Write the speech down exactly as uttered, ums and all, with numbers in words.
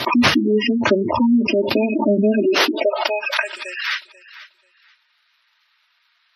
considérant comme commentateur envers les supporters adverses.